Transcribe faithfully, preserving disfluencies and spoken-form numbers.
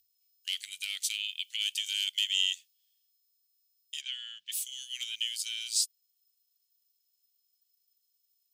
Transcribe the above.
rocking the docks. I'll, I'll probably do that maybe either before one of the news is